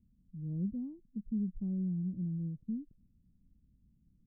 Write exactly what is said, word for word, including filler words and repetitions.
"Your dog?" repeated Pollyanna in amazement.